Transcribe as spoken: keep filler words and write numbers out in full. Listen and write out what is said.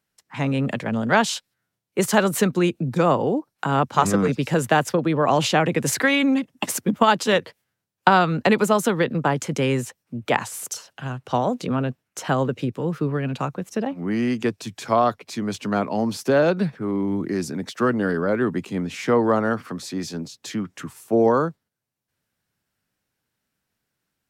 hanging adrenaline rush, is titled simply Go, uh, possibly mm. because that's what we were all shouting at the screen as we watch it. Um, and it was also written by today's guest. Uh, Paul, do you want to tell the people who we're going to talk with today? We get to talk to Mister Matt Olmstead, who is an extraordinary writer who became the showrunner from seasons two to four.